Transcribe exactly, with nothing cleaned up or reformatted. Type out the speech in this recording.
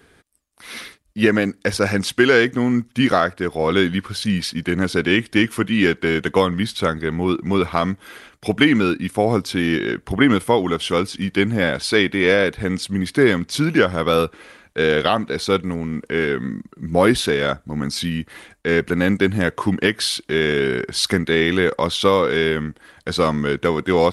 Jamen, altså, han spiller ikke nogen direkte rolle lige præcis i den her sag. Det er ikke, det er ikke fordi, at uh, der går en mistanke mod, mod ham. Problemet i forhold til problemet for Olaf Scholz i den her sag, det er, at hans ministerium tidligere har været øh, ramt af sådan nogle øh, møgsager, må man sige. Øh, blandt andet den her Cum-Ex-skandale, øh, og så, øh, altså, der var, det var også